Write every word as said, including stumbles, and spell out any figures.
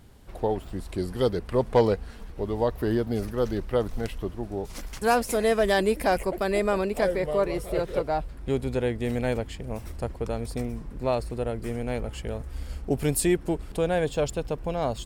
Austrijske zgrade propale, od ovakve jedne zgrade praviti nešto drugo. Zdravstvo ne valja nikako, pa nemamo nikakve koristi od toga. Ljudi udaraju gdje im je najlakše, no? Tako da mislim vlast udara gdje im je najlakše. Ali u principu to je najveća šteta po nas.